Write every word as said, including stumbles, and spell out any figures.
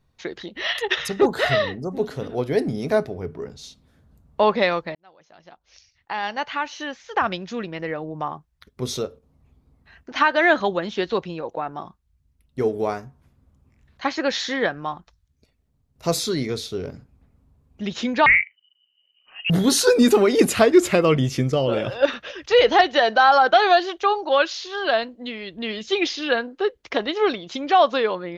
水平。这不可能，这不可能。我觉得你应该不会不认识。OK OK， 那我想想，呃，那他是四大名著里面的人物吗？不是。那他跟任何文学作品有关吗？有关。他是个诗人吗？他是一个诗人。李清照。不是，你怎么一猜就猜到李清照了呀？呃、这也太简单了，当然是中国诗人，女女性诗人，这肯定就是李清照最有名。